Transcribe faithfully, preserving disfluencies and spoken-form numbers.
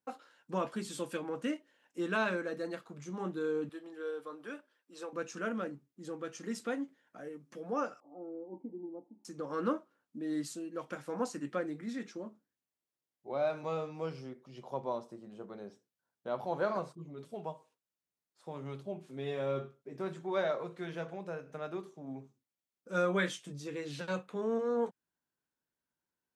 Bon, après, ils se sont fait remonter. Et là, euh, la dernière Coupe du Monde euh, deux mille vingt-deux, ils ont battu l'Allemagne, ils ont battu l'Espagne. Euh, pour moi, euh, ok, deux mille vingt-huit, c'est dans un an, mais ce- leur performance, elle n'est pas à négliger, tu vois. Ouais, moi, moi je j'y crois pas, hein, cette équipe japonaise. Mais après, on verra, hein, ça se trouve, je me trompe. Hein. Ça se trouve, je me trompe. Mais, euh, et toi, du coup, ouais, autre que Japon, t'as- t'en as d'autres ou... Euh, ouais, je te dirais Japon.